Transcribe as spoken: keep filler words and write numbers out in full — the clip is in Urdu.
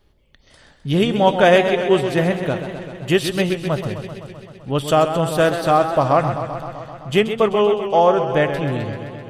یہی موقع ہے کہ اس ذہن کا جس میں حکمت ہے، وہ ساتوں سر سات پہاڑ ہیں جن پر وہ عورت بیٹھی ہوئی ہے،